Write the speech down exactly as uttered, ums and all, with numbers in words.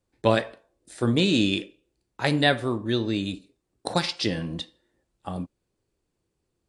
But for me, I never really questioned um,